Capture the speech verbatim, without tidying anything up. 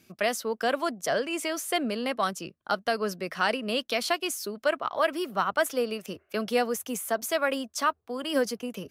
Impress होकर वो जल्दी से उससे मिलने पहुंची। अब तक उस भिखारी ने केशा की सुपर पावर भी वापस ले ली थी, क्योंकि अब उसकी सबसे बड़ी इच्छा पूरी हो चुकी थी।